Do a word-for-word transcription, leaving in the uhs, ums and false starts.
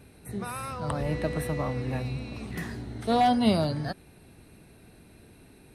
Okay, tapos na pa ang vlog. So, ano yun?